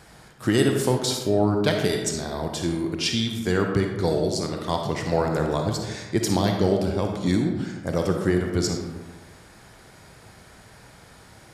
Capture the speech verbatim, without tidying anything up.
creative folks for decades now to achieve their big goals and accomplish more in their lives. It's my goal to help you and other creative business